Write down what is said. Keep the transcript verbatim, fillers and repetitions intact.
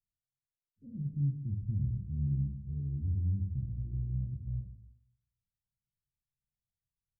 Yeah, that's an interesting point. And uh, you had mentioned something I really love about